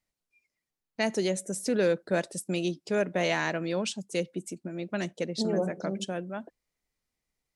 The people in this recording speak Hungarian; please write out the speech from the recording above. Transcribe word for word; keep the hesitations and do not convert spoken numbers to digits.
Lehet, hogy ezt a szülőkört, ezt még így körbejárom, jó, Saci, egy picit, mert még van egy kérdésem ezzel kapcsolatban.